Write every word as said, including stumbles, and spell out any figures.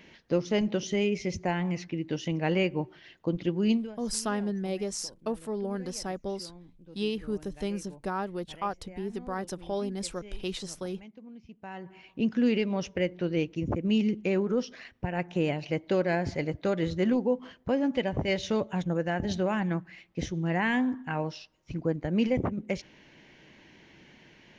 doscientos seis están escritos en galego, contribuindo O Simon Magus, O forlorn disciples, ye who the things of God which ought to be the brides of holiness rapaciously. Incluiremos preto de quince mil euros para que as lectoras e lectores de Lugo poidan ter acceso ás novedades do ano, que sumarán aos cincuenta mil